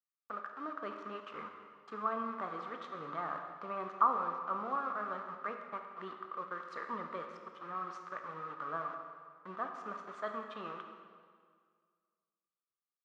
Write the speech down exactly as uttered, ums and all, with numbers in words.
From a commonplace nature to one that is richly endowed demands always a more or less breakneck leap over a certain abyss which yawns threateningly below, and thus must the sudden change